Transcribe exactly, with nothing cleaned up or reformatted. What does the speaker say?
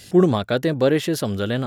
पूण म्हाका तें बरेंशें समजलें ना.